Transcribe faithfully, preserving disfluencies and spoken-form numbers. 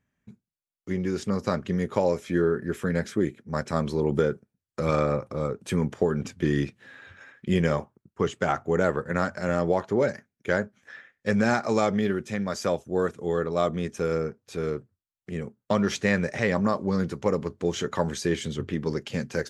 we can do this another time. Give me a call if you're you're free next week. My time's a little bit uh, uh, too important to be, you know, pushed back, whatever. And I and I walked away. Okay, and that allowed me to retain my self-worth, or it allowed me to to you know understand that, hey, I'm not willing to put up with bullshit conversations or people that can't text